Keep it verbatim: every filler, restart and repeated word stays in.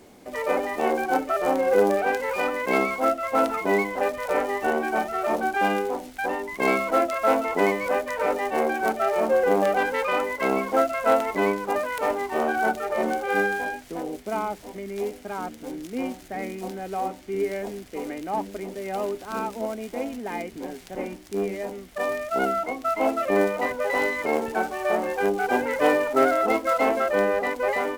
Niet een lotien, die mij nog vrienden houdt, ah, oh, niet een leidende schreeuwtien.